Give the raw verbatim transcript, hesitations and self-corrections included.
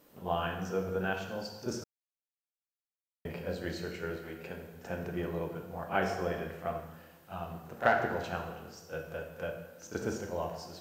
lines of the national statistics. I think as researchers, we can tend to be a little bit more isolated from um, the practical challenges that, that, that statistical offices